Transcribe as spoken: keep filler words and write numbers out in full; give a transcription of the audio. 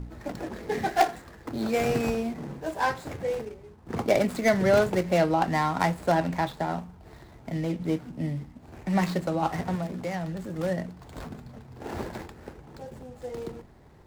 Yay. That's actually crazy. Yeah, Instagram Reels, they pay a lot now. I still haven't cashed out. And they, they mm, my shit's a lot. I'm like, damn, this is lit. That's insane.